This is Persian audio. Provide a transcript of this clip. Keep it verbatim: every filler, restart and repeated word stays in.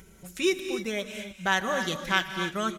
مفید بوده برای تغییرات